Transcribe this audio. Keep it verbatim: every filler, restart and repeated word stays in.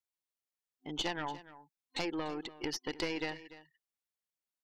In general, payload is the data